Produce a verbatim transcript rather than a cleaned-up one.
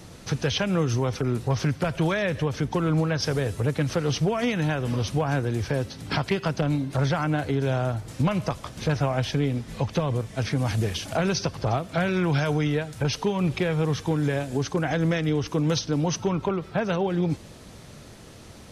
في التشنج وفي وفي البلاتوات وفي كل المناسبات، ولكن في الأسبوعين هذا من الأسبوع هذا اللي فات حقيقة رجعنا إلى منطق ثلاثة وعشرين أكتوبر ألفين وأحد عشر، الاستقطاب، الهوية، شكون كافر وشكون لا، وشكون علماني وشكون مسلم وشكون كله، هذا هو اليوم.